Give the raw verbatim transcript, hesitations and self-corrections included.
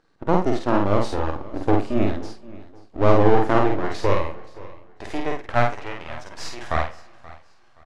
About this time also, the Phocians, while overcrowding Marseille, defeated the Carthaginians in a sea fight.